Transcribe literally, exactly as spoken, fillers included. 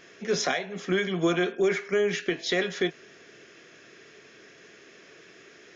Der Seitenflügel wurde ursprünglich speziell für